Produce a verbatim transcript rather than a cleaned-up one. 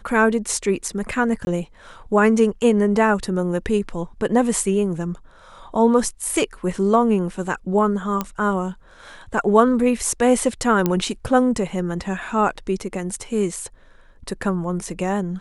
crowded streets mechanically, winding in and out among the people, but never seeing them, almost sick with longing for that one half hour, that one brief space of time when she clung to him and her heart beat against his, to come once again.